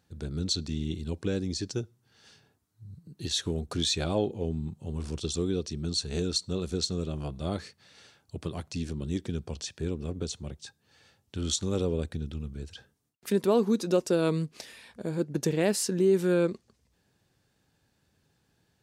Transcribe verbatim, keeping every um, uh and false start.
Bij mensen die in opleiding zitten, is gewoon cruciaal om, om ervoor te zorgen dat die mensen heel snel en veel sneller dan vandaag op een actieve manier kunnen participeren op de arbeidsmarkt. Dus hoe sneller dat we dat kunnen doen, hoe beter. Ik vind het wel goed dat um, het bedrijfsleven